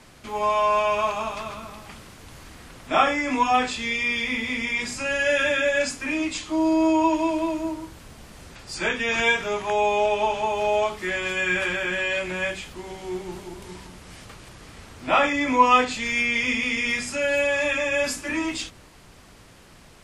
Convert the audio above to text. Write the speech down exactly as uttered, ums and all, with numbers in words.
Toi, daj mladší sestričku sedieť v okenečku. Najmladší sestričku